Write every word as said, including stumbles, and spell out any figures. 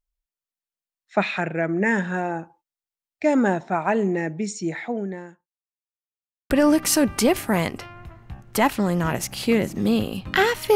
فحرمناها كما فعلنا بسيحون. But it looks so different. Definitely not as cute as me. I feel